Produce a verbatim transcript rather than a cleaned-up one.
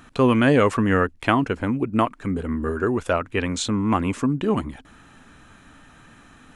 Ptolemaio, from your account of him, would not commit a murder without getting some money from doing it.